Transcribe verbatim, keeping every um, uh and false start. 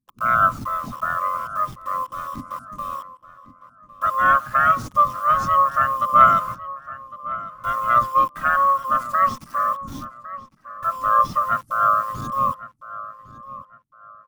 When our Christ is risen from the dead, and has become the first fruits of those who have fallen asleep.